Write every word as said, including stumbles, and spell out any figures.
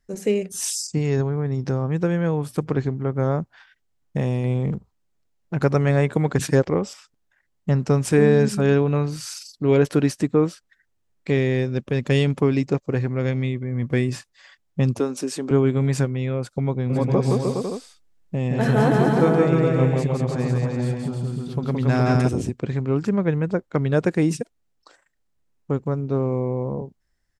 Sí. Sí, es muy bonito. A mí también me gusta, por ejemplo, acá, eh, acá también hay como que cerros. Entonces hay Mm, algunos lugares turísticos que, depe- que hay en pueblitos, por ejemplo, acá en mi, en mi país. Entonces siempre voy con mis amigos como que en motos. Eh, salimos en moto y vamos y conocemos. Son, son caminatas así. Por ejemplo, la última caminata, caminata que hice fue cuando